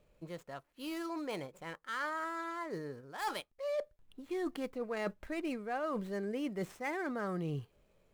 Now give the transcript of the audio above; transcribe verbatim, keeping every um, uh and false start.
Just a few minutes, and I love it. Beep. You get to wear pretty robes and lead the ceremony.